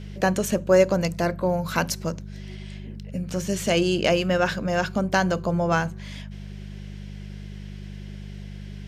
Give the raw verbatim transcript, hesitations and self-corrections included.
tanto se puede conectar con un hotspot. Entonces ahí, ahí me vas, me vas contando cómo vas.